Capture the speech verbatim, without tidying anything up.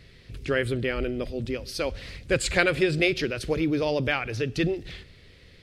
drives him down and the whole deal. So that's kind of his nature. That's what he was all about, is it didn't